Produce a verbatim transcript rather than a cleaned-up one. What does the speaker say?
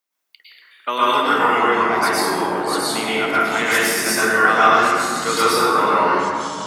Elementary Memorial High School was named after Kansas Senator Allen Joseph Eleanor